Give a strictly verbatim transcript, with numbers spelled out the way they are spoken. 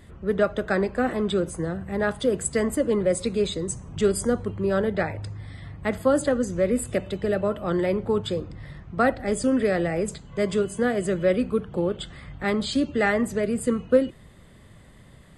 with Doctor Kanika and Jyotsna, and after extensive investigations, Jyotsna put me on a diet. At first, I was very skeptical about online coaching, but I soon realized that Jyotsna is a very good coach and she plans very simple